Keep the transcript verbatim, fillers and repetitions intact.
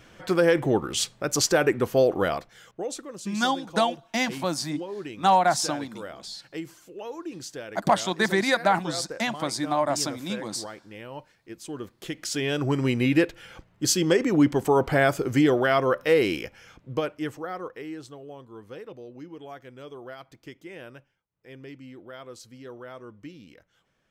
To the headquarters. That's a static default route. We're also going to see não dão ênfase na oração em línguas. Mas, pastor, deveria darmos ênfase na oração em línguas? It sort of kicks in when we need it. You see, maybe we prefer a path via router A, but if router A is no longer available, we would like another route to kick in and maybe route us via router B.